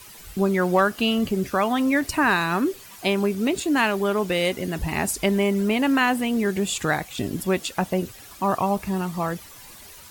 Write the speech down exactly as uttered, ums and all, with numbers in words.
when you're working, controlling your time. And we've mentioned that a little bit in the past. And then minimizing your distractions, which I think are all kind of hard.